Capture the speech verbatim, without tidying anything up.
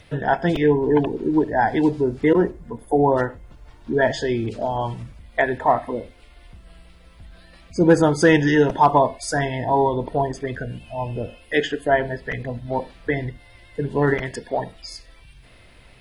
I think it, it, it would uh, it would reveal it before you actually um, add a card flip. So basically, I'm saying it'll pop up saying, "Oh, the points being con um, the extra fragments being convert been converted into points."